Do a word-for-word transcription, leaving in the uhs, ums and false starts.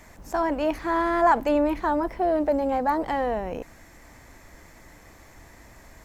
สวัสดีค่ะหลับดีไหมคะเมื่อคืนเป็นยังไงบ้างเอ่ย